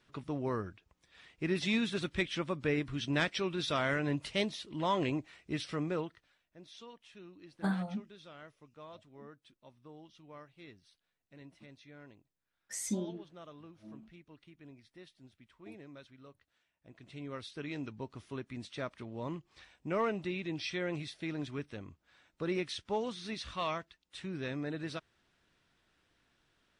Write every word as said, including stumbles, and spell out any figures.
of the Word. It is used as a picture of a babe whose natural desire and intense longing is for milk, and so too is the uh-huh. natural desire for God's Word to, of those who are His, an intense yearning. Sim. Paul was not aloof from people keeping his distance between him as we look and continue our study in the book of Philippians chapter one, nor indeed in sharing his feelings with them. But he exposes his heart to them, and it is